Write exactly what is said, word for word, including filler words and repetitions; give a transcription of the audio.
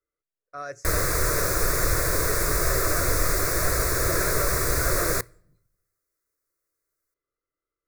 Uh, it's. Uh,